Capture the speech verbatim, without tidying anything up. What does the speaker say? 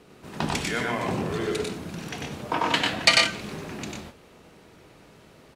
Yeah, man.